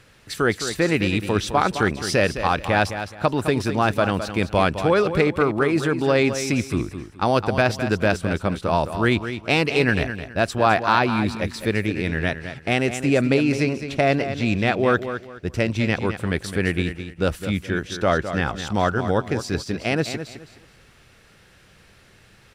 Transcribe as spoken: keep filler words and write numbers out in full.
For Xfinity for sponsoring said podcast. A couple of things in life I don't skimp on. Toilet paper, razor blades, seafood. I want the best of the best when it comes to all three. And internet. That's why I use Xfinity Internet. And it's the amazing ten G network. The ten G network from Xfinity. The future starts now. Smarter, more consistent, and a